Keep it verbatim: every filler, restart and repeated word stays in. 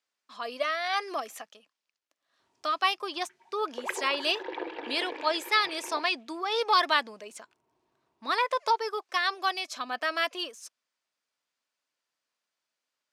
हैरान भइसकेँ। तपाईँको यस्तो घिस्राइले मेरो पैसा अनि समय दुवै बर्बाद हुँदैछ। मलाई त तपाईँको काम गर्ने क्षमतामाथि